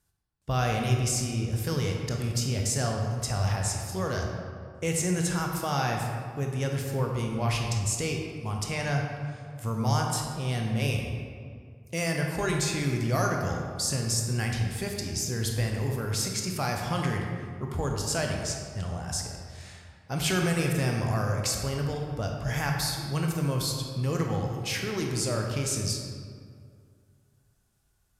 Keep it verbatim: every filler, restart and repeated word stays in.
by an A B C affiliate, W T X L, in Tallahassee, Florida. It's in the top five, with the other four being Washington State, Montana, Vermont, and Maine. And according to the article, since the nineteen fifties, there's been over sixty-five hundred reported sightings in Alaska. I'm sure many of them are explainable, but perhaps one of the most notable and truly bizarre cases